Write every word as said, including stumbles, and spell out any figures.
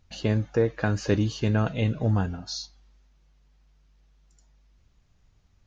Agente cancerígeno en humanos.